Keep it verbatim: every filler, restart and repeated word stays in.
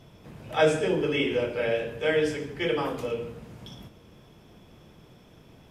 I still believe that uh, there is a good amount of